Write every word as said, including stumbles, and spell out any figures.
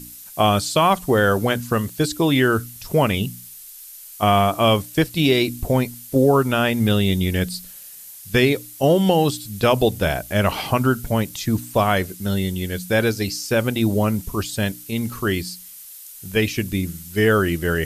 Uh, software went from fiscal year twenty uh, of fifty-eight point four nine million units. They almost doubled that at one hundred point two five million units. That is a seventy-one percent increase. They should be very, very